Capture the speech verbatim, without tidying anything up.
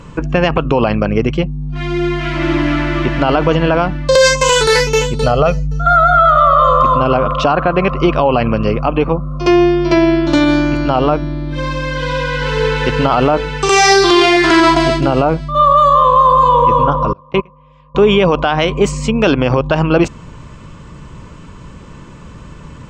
देखते हैं यहाँ पर दो लाइन बन गई। देखिए इतना अलग बजने लगा, इतना अलग, इतना अलग। अब चार कर देंगे तो एक और लाइन बन जाएगी। अब देखो इतना अलग, इतना अलग, इतना अलग, इतना अलग। ठीक है, तो ये होता है इस सिंगल में होता है, मतलब इस